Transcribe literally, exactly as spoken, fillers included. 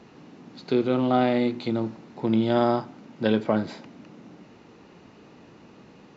Studioline Kinokuniya Delifrance